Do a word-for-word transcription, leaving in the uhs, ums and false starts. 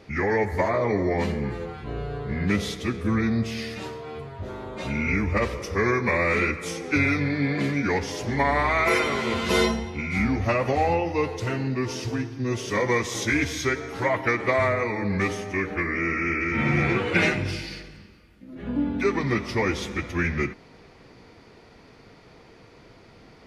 You're a vile one, Mister Grinch. You have termites in your smile. You have all the tender sweetness of a seasick crocodile, Mister Grinch. Given the choice between the